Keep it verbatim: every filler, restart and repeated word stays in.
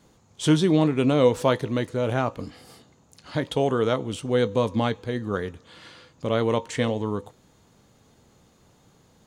Susie wanted to know if I could make that happen. I told her that was way above my pay grade, but I would up-channel the request.